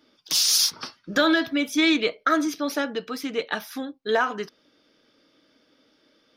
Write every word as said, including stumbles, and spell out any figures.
Dans notre métier, il est indispensable de posséder à fond l'art des